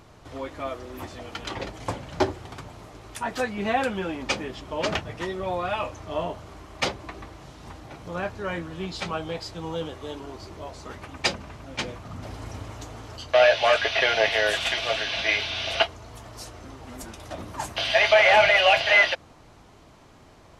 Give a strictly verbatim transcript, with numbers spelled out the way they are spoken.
Boycott releasing them now. I thought you had a million fish, Cole. I gave it all out. Oh. Well, after I release my Mexican limit, then we'll I'll start keeping. Okay. Right, mark a tuna here at two hundred feet. Anybody have any luck today?